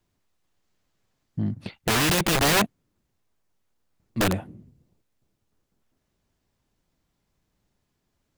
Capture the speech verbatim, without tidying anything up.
Mm. Yo diría que ve, vale.